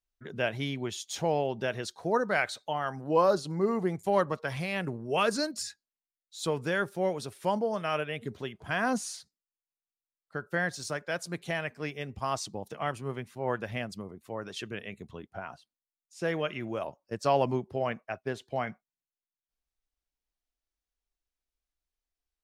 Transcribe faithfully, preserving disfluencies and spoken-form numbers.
that he was told that his quarterback's arm was moving forward, but the hand wasn't. So therefore it was a fumble and not an incomplete pass. Kirk Ferentz is like, that's mechanically impossible. If the arm's moving forward, the hand's moving forward. That should be an incomplete pass. Say what you will. It's all a moot point at this point.